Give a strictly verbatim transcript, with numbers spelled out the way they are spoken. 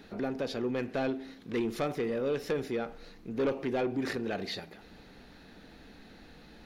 planta de salud mental de infancia y adolescencia del Hospital Virgen de la Risaca.